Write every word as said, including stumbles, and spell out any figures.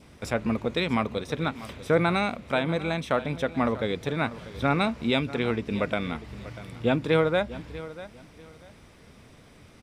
Start ಮಾಡ್ಕೋತೀರಿ ಮಾಡ್ಕೋರಿ ಸರಿನಾ. So ನಾನು ಪ್ರೈಮರಿ ಲೈನ್ ಶಾರ್ಟಿಂಗ್ ಚೆಕ್ ಮಾಡ್ಬೇಕಾಗಿತ್ತು ಸರಿನಾ. ಸೊ ನಾನು ಎಮ್ ತ್ರೀ ಹೊಡಿತೀನಿ ಬಟನ್ನ, ಎಮ್ ತ್ರೀ ಹೊಡೆದೆ